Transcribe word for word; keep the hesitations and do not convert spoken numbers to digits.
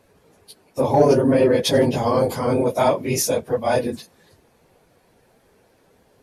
The holder may return to Hong Kong without visa provided.